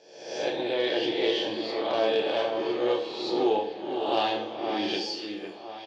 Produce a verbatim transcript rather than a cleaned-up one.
Secondary education is provided at Woodruff School, Lyme, Regis.